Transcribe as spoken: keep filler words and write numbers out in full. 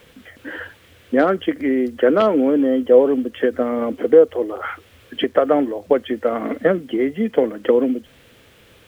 양치기 전화원에 저런 붙여다 배배토라 지따당 로고지다 양 계지토라 저런